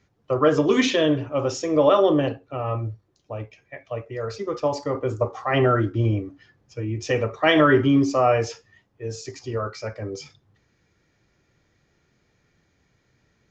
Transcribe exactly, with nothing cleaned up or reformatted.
the resolution of a single element, um, like, like the Arecibo telescope, is the primary beam. So you'd say the primary beam size is sixty arc seconds.